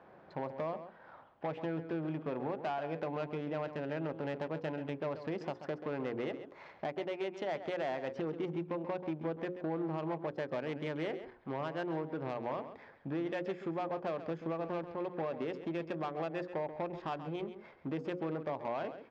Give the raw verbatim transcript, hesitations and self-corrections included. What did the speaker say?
সমস্ত প্রশ্নের উত্তরগুলি করব। তার আগে তোমরা কেউ যদি আমার চ্যানেলে নতুন হয়ে থাকো চ্যানেলটিকে অবশ্যই সাবস্ক্রাইব করে নেবে। একে দেখেছে একের এক আছে অতীশ দীপঙ্কর তিব্বতে কোন ধর্ম প্রচার করে, এটি হবে মহাযান বৌদ্ধ ধর্ম। দুই যেটা আছে সুবা কথা অর্থ, সুবা কথা অর্থ হলো প্রদেশ। তিন হচ্ছে বাংলাদেশ কখন স্বাধীন দেশে পরিণত হয়,